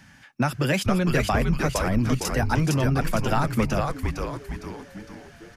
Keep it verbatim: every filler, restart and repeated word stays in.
Nach Berechnungen der beiden Parteien liegt der angenommene Quadratmeter